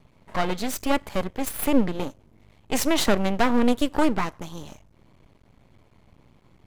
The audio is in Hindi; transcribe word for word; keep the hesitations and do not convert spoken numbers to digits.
साइकोलॉजिस्ट या थेरेपिस्ट से मिलें, इसमें शर्मिंदा होने की कोई बात नहीं है।